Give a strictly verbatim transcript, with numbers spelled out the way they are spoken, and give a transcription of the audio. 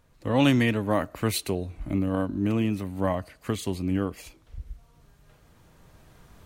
They're only made of rock crystal, and there are millions of rock crystals in the earth.